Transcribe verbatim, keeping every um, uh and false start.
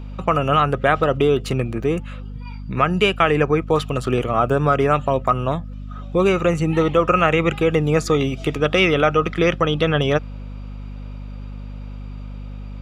பண்ணனாலும் அந்த பேப்பர் அப்படியே வச்சுன்னு இருந்தது. மண்டே காலையில் போய் போஸ்ட் பண்ண சொல்லியிருக்காங்க. அதே மாதிரி தான் பண்ணோம். ஓகே ஃப்ரெண்ட்ஸ், இந்த டவுட்டரை நிறைய பேர் கேட்டிருந்தீங்க. ஸோ கிட்டத்தட்ட இது எல்லா டவுட்டும் கிளியர் பண்ணிட்டேன்னு நினைக்கிறேன்.